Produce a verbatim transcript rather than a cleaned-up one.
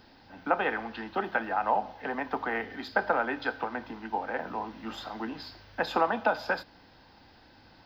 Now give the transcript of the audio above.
L'avere un genitore italiano, elemento che rispetto alla legge attualmente in vigore, lo ius sanguinis, è solamente al sesto